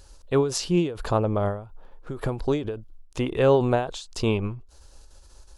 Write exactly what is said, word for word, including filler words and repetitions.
It was he of Connemara who completed the ill-matched team.